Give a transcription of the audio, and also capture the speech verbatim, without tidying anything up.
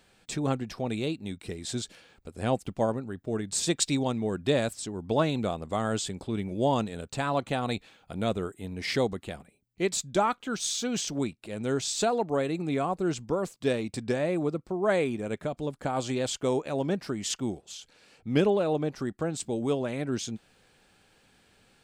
two hundred twenty-eight new cases, but the health department reported sixty-one more deaths that were blamed on the virus, including one in Atala County, another in Neshoba County. It's Doctor Seuss Week, and they're celebrating the author's birthday today with a parade at a couple of Kosciuszko elementary schools. Middle Elementary Principal Will Anderson